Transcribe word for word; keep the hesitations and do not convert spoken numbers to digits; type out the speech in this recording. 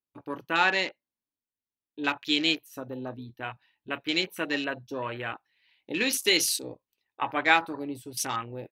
a portare la pienezza della vita, la pienezza della gioia. E lui stesso ha pagato con il suo sangue